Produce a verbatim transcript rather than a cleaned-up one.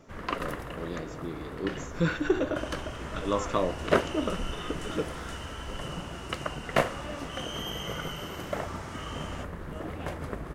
Oh yeah, it's me again. Oops. I lost count.